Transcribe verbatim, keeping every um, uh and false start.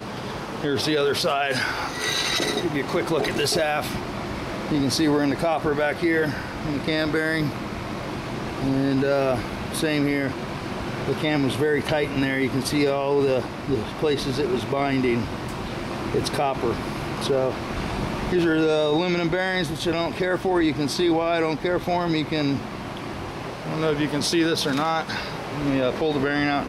Here's the other side. Give you a quick look at this half. You can see we're in the copper back here in the cam bearing. And uh, same here. The cam was very tight in there. You can see all the, the places it was binding. It's copper. So these are the aluminum bearings, which I don't care for. You can see why I don't care for them. You can, I don't know if you can see this or not. Let me uh, pull the bearing out.